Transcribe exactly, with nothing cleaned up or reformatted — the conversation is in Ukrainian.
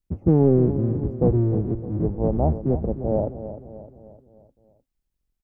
Чули історію, які є в нас є про те,